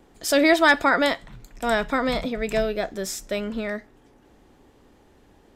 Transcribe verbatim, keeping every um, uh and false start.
So here's my apartment. Got my apartment. Here we go. We got this thing here.